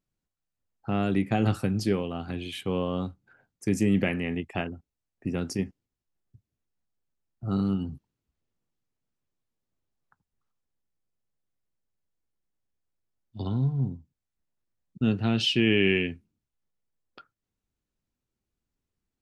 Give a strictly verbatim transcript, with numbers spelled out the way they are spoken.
他离开了很久了，还是说最近一百年离开了？比较近。嗯，哦，那他是